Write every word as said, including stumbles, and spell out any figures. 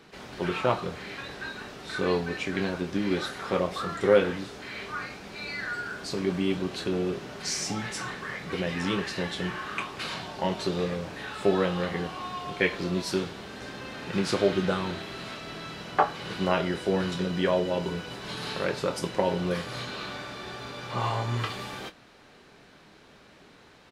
for the shotgun. So what you're gonna have to do is cut off some threads so you'll be able to seat the magazine extension onto the fore end right here. Okay, because it needs to it needs to hold it down. If not, your fore end's gonna be all wobbly. Alright, so that's the problem there. Um